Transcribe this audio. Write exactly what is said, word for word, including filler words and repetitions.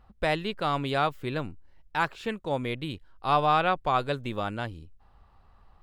पैह्‌ली कामयाब film action comedy आवारा पागल दीवाना ही।